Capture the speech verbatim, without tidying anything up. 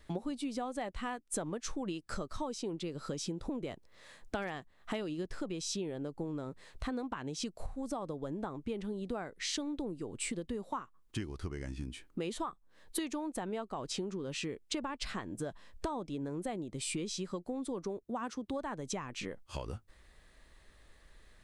我们会聚焦在它怎么处理可靠性这个核心痛点。当然，还有一个特别吸引人的功能，它能把那些枯燥的文档变成一段生动有趣的对话。这个我特别感兴趣。没错，最终咱们要搞清楚的是，这把铲子到底能在你的学习和工作中挖出多大的价值。好的。